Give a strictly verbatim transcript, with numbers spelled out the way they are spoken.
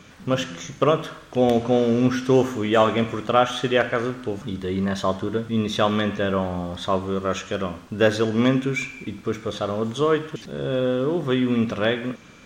Mas que, pronto, com, com um estofo e alguém por trás seria a Casa do Povo. E daí, nessa altura, inicialmente eram, salvo eu, acho que eram dez elementos e depois passaram a dezoito. Uh, houve aí um interregno.